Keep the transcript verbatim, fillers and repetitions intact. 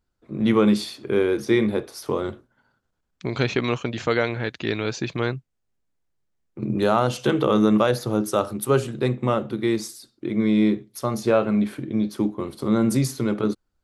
lieber nicht äh, sehen hättest wollen. Dann kann ich immer noch in die Vergangenheit gehen, weißt du, ich mein? Ja, stimmt, aber dann weißt du halt Sachen. Zum Beispiel, denk mal, du gehst irgendwie zwanzig Jahre in die, in die Zukunft und dann siehst du eine Person.